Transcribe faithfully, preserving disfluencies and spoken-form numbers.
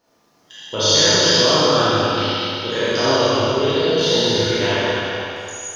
La seu es troba a Bangui, la capital de la República Centreafricana.